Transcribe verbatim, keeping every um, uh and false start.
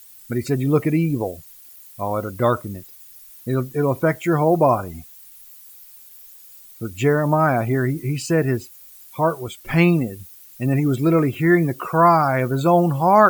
But he said, you look at evil. Oh, it'll darken it. It'll, it'll affect your whole body. So Jeremiah here, he, he said his heart was pained, and that he was literally hearing the cry of his own heart.